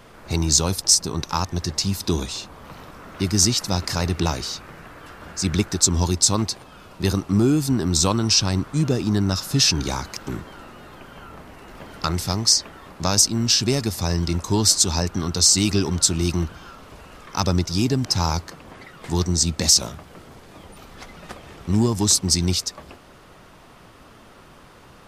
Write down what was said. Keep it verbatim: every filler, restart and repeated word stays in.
Henny seufzte und atmete tief durch. Ihr Gesicht war kreidebleich. Sie blickte zum Horizont, während Möwen im Sonnenschein über ihnen nach Fischen jagten. Anfangs war es ihnen schwer gefallen, den Kurs zu halten und das Segel umzulegen, aber mit jedem Tag wurden sie besser. Nur wussten sie nicht,